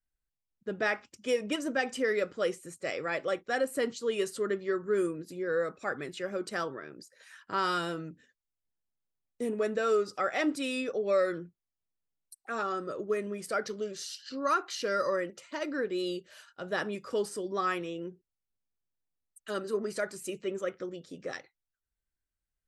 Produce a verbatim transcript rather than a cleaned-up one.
the back gives a bacteria a place to stay, right? Like that essentially is sort of your rooms, your apartments, your hotel rooms. Um, and when those are empty, or um, when we start to lose structure or integrity of that mucosal lining, um, is when we start to see things like the leaky gut.